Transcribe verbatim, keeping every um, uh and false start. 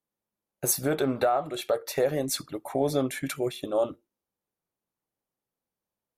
Es wird im Darm durch Bakterien zu Glucose und Hydrochinon.